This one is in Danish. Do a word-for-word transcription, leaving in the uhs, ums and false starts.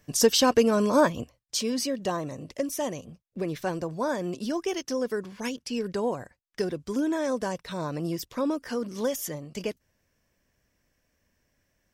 of shopping online. Choose your diamond and setting. When you find the one, you'll get it delivered right to your door. Go to Blue Nile dot com and use promo code LISTEN to get